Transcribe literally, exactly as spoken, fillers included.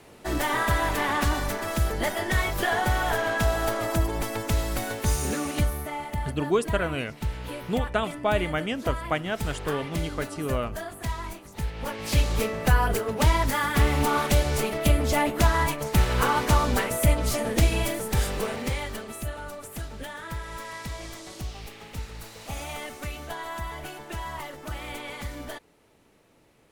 С другой стороны, ну, там в паре моментов понятно, что, ну, не хватило...